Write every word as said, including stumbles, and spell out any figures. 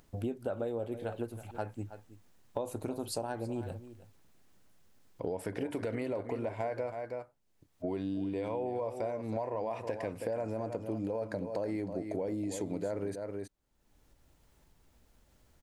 وبيبدأ بقى يوريك رحلته في الحد دي. هو فكرته بصراحة جميلة. هو فكرته جميلة وكل حاجة، واللي هو فاهم مرة واحدة كان فعلا زي ما انت بتقول اللي هو كان طيب وكويس ومدرس.